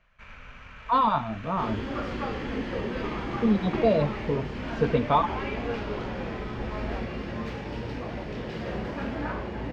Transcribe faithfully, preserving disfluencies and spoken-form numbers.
Ah, vai. Sim, é perto. Você tem carro?